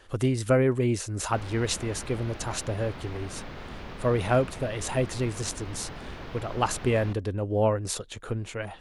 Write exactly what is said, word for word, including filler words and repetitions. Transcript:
For these very reasons had Eurystheus given the task to Hercules, for he hoped that his hated existence would at last be ended in a war in such a country.